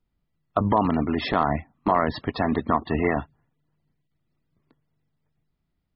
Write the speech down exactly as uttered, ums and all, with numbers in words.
Abominably shy, Morris pretended not to hear.